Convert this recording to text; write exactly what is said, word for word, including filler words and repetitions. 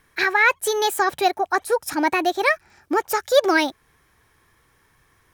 आवाज चिन्ने सफ्टवेयरको अचूक क्षमता देखेर म चकित भएँ।